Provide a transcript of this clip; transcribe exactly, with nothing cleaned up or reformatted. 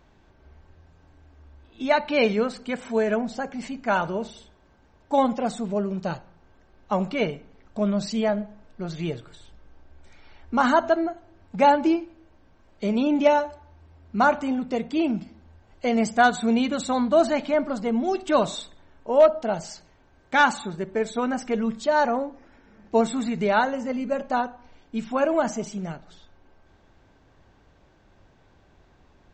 y aquellos que fueron sacrificados contra su voluntad, aunque conocían los riesgos. Mahatma Gandhi en India, Martin Luther King en Estados Unidos son dos ejemplos de muchos otros casos de personas que lucharon por sus ideales de libertad y fueron asesinados.